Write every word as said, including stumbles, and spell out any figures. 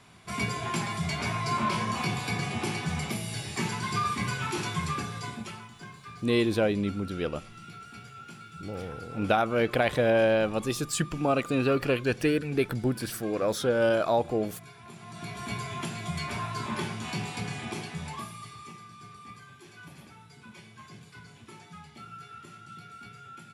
Nee, dat zou je niet moeten willen. Oh. Want daar we krijgen, wat is het, supermarkten en zo, krijgen de tering dikke boetes voor als uh, alcohol...